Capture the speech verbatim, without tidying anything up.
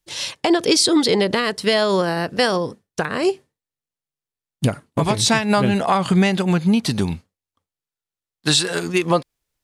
En dat is soms inderdaad wel, uh, wel taai. Ja, maar okay. Wat zijn dan hun argumenten om het niet te doen? Dus, uh, want